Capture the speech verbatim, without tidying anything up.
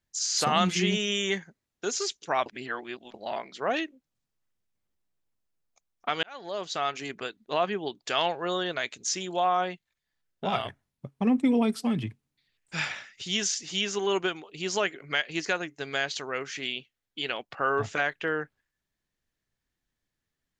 Sanji. This is probably here we belongs, right? I mean, I love Sanji, but a lot of people don't really, and I can see why. Um, Why? I don't people like Sanji. he's he's a little bit he's like he's got like the Master Roshi, you know, purr factor.